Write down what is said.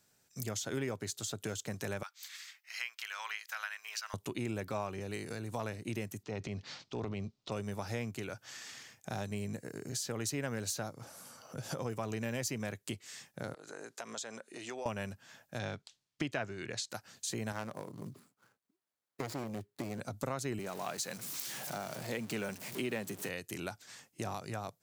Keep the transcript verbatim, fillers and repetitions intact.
jossa yliopistossa työskentelevä henkilö oli tällainen niin sanottu illegaali, eli, eli vale-identiteetin turvin toimiva henkilö, ää, niin se oli siinä mielessä oivallinen esimerkki ää, tämmöisen juonen ää, pitävyydestä. Siinähän esiinnyttiin brasilialaisen ää, henkilön identiteetillä ja, ja